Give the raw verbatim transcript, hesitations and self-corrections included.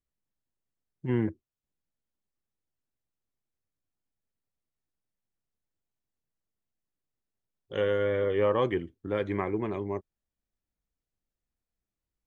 امم. آه يا راجل، لا دي معلومة أنا أول مرة.